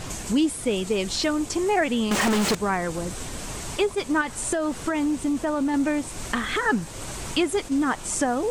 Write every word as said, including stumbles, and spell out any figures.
We say they have shown temerity in coming to Briarwood. Is it not so, friends and fellow members? Ahem! Is it not so?